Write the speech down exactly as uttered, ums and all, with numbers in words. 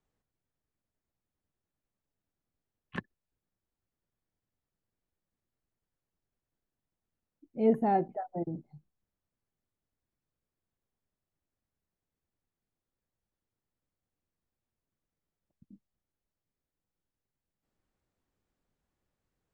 Exactamente.